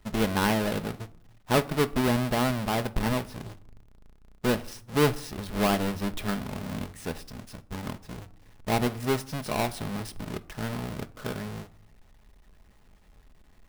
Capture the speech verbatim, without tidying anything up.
and be annihilated? How could it be undone by the penalty? This, this is what is eternal in the existence of penalty. That existence also must be eternally recurring.